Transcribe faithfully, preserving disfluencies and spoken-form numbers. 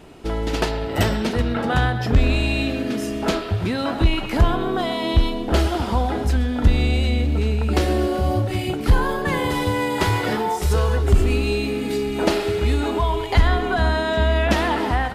And in my dreams, you'll be coming home to me. You'll be coming. And so it seems you won't ever have